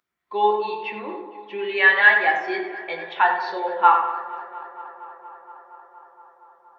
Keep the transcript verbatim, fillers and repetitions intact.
Goh Ee Choo, Juliana Yasin, and Chan Soh Ha.